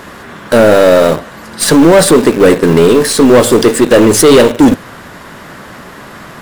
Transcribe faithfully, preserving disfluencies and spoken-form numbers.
uh, semua suntik whitening, semua suntik vitamin C yang tujuh